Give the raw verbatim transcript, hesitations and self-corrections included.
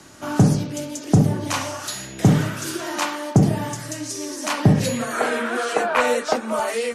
Тебе не представляю, как я трахаюсь, не знаю. Ты моим, моя bitch, моим.